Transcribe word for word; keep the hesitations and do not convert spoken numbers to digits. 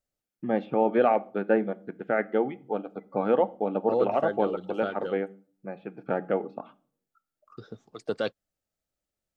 ماشي، هو بيلعب دايما في الدفاع الجوي ولا في القاهرة ولا برج هو الدفاع العرب ولا الجوي، الكلية الدفاع الجوي. الحربية؟ ماشي، الدفاع الجوي صح. قلت اتاكد.